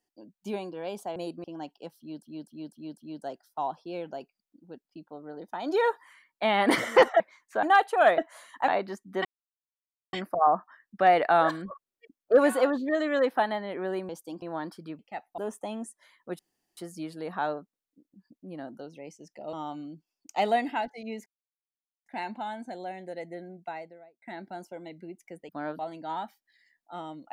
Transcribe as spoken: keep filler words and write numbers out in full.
during the race, I made me like, if you'd, you'd, you'd, you'd, you'd like fall here, like, would people really find you? And so I'm not sure. I just didn't fall, but um, it was it was really really fun, and it really made me want to do kept those things, which, which is usually how, you know, those races go. Um, I learned how to use crampons. I learned that I didn't buy the right crampons for my boots because they were falling off. Um,